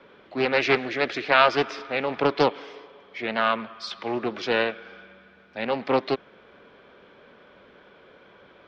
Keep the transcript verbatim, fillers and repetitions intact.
Děkujeme, že můžeme přicházet nejenom proto, že je nám spolu dobře, nejenom proto,